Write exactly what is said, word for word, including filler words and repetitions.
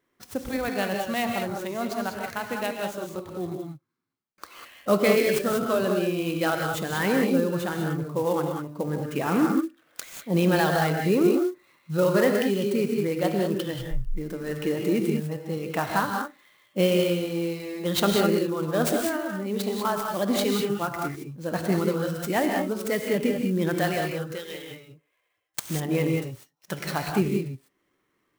תספרי רגע על עצמך, על הניסיון שלך, איך את הגעת לעשות בתחום. אוקיי, אז קודם כל אני גרה בירושלים, בירושלים במקור, אני במקור מבת ים. אני אימא לארבעה ילדים, ועובדת קהילתית, והגעתי במקרה להיות עובדת קהילתית, היא באמת ככה. נרשמתי ללמוד באוניברסיטה, ואמא שלי אמרה, אז כבר עדיף שיהיה משהו פרקטי. אז הלכתי ללמוד עבודה סוציאלית, עבודה סוציאלית קהילתית נראתה לי הרבה יותר מעניינת, יותר ככה אקטיבית.